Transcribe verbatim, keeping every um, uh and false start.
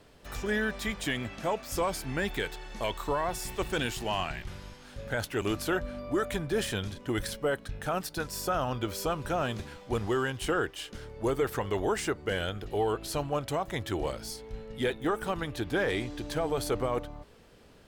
Clear teaching helps us make it across the finish line. Pastor Lutzer, we're conditioned to expect constant sound of some kind when we're in church, whether from the worship band or someone talking to us. Yet you're coming today to tell us about